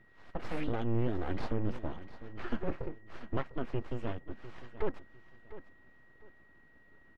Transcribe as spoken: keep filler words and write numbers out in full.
Planieren, ein schönes Wort. Macht man viel zu selten. Gut.